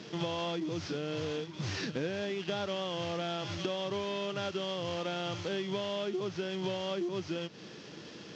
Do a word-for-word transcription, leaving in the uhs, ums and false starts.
وای حسین ای قرارم دارو ندارم ای وای حسین وای حسین